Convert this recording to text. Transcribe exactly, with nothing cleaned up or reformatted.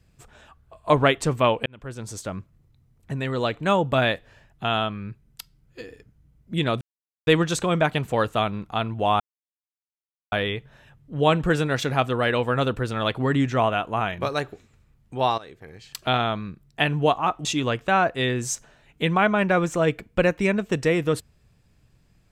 a right to vote in the prison system. And they were like, no, but, um, you know, they were just going back and forth on, on why one prisoner should have the right over another prisoner. Like, where do you draw that line? But like, well, I'll let you finish. Um, and what I, she like that is, in my mind, I was like, but at the end of the day, those